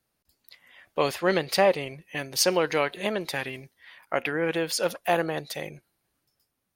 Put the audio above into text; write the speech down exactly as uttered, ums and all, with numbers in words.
Both rimantadine and the similar drug amantadine are derivatives of adamantane.